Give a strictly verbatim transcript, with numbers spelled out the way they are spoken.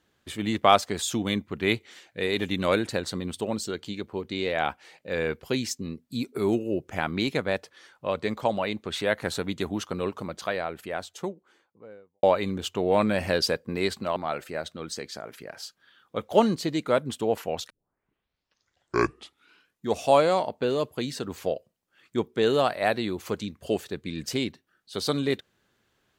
Hvis vi lige bare skal zoome ind på det, et af de nøgletal, som investorerne sidder og kigger på, det er øh, prisen i euro per megawatt, og den kommer ind på cirka, så vidt jeg husker, nul komma treoghalvfjerds to, og investorerne havde sat den næsten om halvfjerds nul seksoghalvfjerds. Og grunden til det gør den store forskel. Jo højere og bedre priser du får, jo bedre er det jo for din profitabilitet. Så sådan lidt